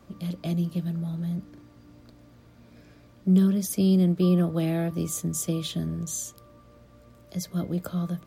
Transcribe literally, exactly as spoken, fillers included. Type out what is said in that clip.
at any given moment. Noticing and being aware of these sensations is what we call the